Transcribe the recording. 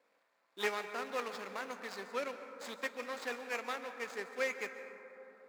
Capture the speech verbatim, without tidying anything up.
levantando a los hermanos que se fueron. Si usted conoce a algún hermano que se fue, que